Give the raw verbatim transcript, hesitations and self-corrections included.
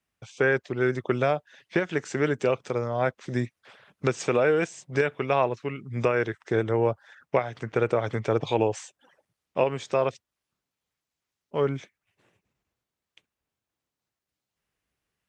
ملفات والليلة دي كلّها، فيها flexibility أكتر أنا معاك في دي، بس في الiOS الدنيا كلّها على طول direct كده اللي هو واحد، اتنين، تلاتة، واحد، اتنين، تلاتة خلاص. آه، مش هتعرف قُل لي.